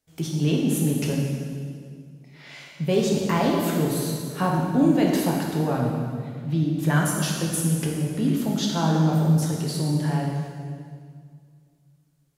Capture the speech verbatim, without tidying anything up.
Lebensmitteln? Welchen Einfluss haben Umweltfaktoren wie Pflanzenspritzmittel, Mobilfunkstrahlung auf unsere Gesundheit?